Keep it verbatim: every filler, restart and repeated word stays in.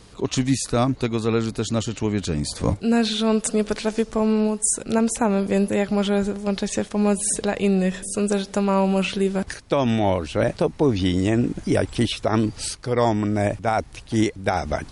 oczywista, tego zależy też nasze człowieczeństwo. Nasz rząd nie potrafi pomóc nam samym, więc jak może włączać się w pomoc dla innych? Sądzę, że to mało możliwe. Kto może, to powinien jakieś tam skromne datki dawać.